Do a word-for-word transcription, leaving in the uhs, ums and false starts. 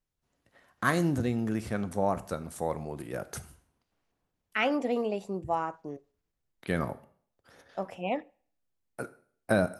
eindringlichen Worten formuliert. Eindringlichen Worten. Genau. Okay. Äh,